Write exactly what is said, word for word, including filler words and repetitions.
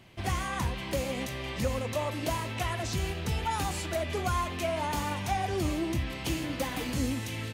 って喜びや悲しみも全て分け合える君がいる